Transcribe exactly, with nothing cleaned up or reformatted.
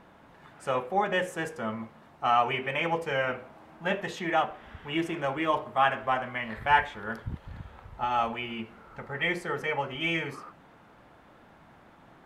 So for this system, uh, we've been able to lift the chute up using the wheels provided by the manufacturer. Uh, we, the producer was able to use